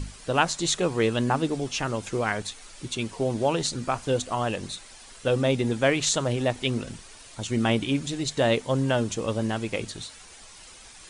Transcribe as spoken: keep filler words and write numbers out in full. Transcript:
the last discovery of a navigable channel throughout between Cornwallis and Bathurst Islands, though made in the very summer he left England, has remained even to this day unknown to other navigators.